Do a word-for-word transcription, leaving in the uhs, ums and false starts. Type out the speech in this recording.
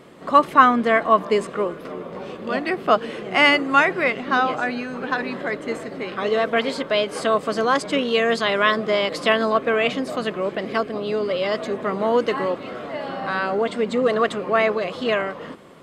co-founder of this group. Wonderful. And Margaret, how yes. are you? How do you participate? How do I participate? So for the last two years, I ran the external operations for the group and helping Yulia to promote the group, uh, what we do and what why we're here.